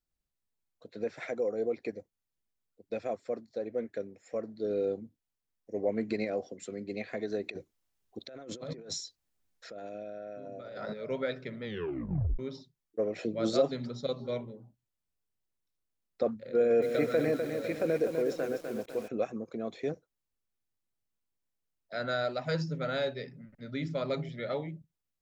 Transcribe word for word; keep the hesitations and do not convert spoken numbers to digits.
كنت دافع حاجة قريبة لكده. كنت دافع فرد تقريبا، كان فرد آه، أربعمية جنيه أو خمسمية جنيه حاجة زي كده. كنت أنا وزوجتي طيب. بس. ف يعني ربع الكمية فلوس، ربع الفلوس وهتقضي بالظبط. انبساط برضه. طب آه، آه، في في كمان فنادق في فنادق كويسة هناك في مطروح الواحد ممكن يقعد فيها؟ أنا لاحظت فنادق نظيفة لاكجري قوي،